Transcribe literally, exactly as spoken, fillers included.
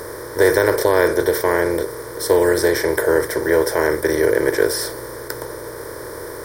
They then applied the defined solarization curve to real-time video images.